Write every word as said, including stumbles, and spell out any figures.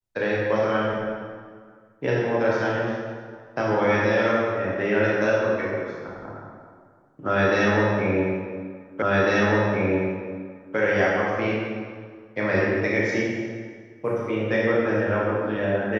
tres, cuatro años, y hace como tres años tampoco había tenido la oportunidad de ir al estadio porque pues, ajá, no había tenido con quién ir, no había tenido con quién ir, pero ya por fin, que me dijiste que sí, por fin tengo tener la oportunidad de